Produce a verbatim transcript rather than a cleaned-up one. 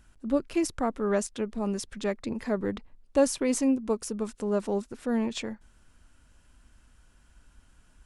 The bookcase proper rested upon this projecting cupboard, thus raising the books above the level of the furniture.